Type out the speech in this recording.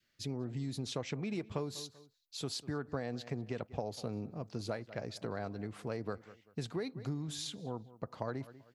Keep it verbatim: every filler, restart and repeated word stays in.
using reviews and social media posts so spirit brands can get a pulse on, of the zeitgeist around the new flavor. Is Grey Goose or Bacardi